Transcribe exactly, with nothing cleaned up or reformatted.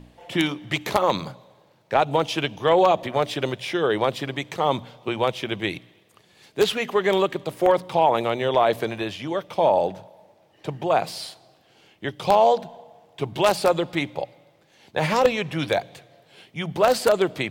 to become. God wants you to grow up. He wants you to mature. He wants you to become who he wants you to be. This week, we're going to look at the fourth calling on your life, and it is you are called to bless. You're called to bless other people. Now, how do you do that? You bless other people